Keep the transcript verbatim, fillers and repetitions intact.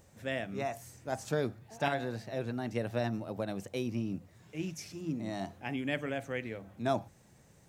F M. Yes, that's true. Started out in ninety-eight F M when I was eighteen. eighteen? Yeah. And you never left radio? No.